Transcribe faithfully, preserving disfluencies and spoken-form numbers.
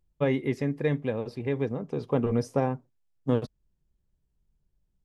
ahí es entre empleados y jefes, ¿no? Entonces, cuando uno está, no